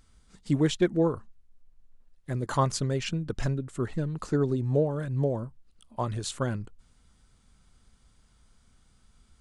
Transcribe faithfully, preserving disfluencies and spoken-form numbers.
He wished it were, and the consummation depended for him clearly more and more on his friend.